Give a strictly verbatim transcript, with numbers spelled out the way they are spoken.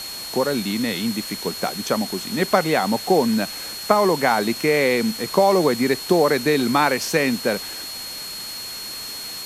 coralline in difficoltà, diciamo così. Ne parliamo con Paolo Galli, che è ecologo e direttore del Mare Center